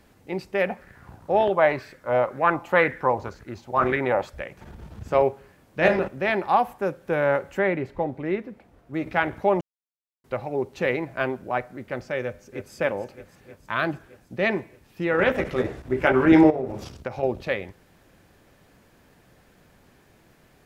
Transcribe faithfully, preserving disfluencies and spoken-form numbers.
Instead, always uh, one trade process is one linear state. So then, then after the trade is completed, we can consume the whole chain, and like we can say that it's settled. And then theoretically, we can remove the whole chain.